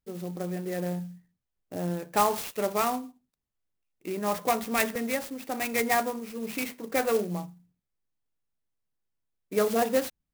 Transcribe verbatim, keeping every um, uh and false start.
Eu usou para vender uh, calços, travão, e nós quantos mais vendêssemos também ganhávamos um X por cada uma. E eles às vezes